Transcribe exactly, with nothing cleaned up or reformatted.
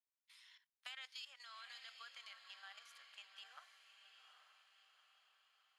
Pero yo dije, no, no le puedo tener miedo a esto. ¿Quién dijo?